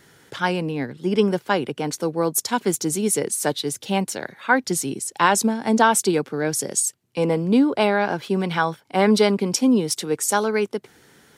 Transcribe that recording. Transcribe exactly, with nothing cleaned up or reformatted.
Pioneer, leading the fight against the world's toughest diseases such as cancer, heart disease, asthma, and osteoporosis. In a new era of human health, Amgen continues to accelerate the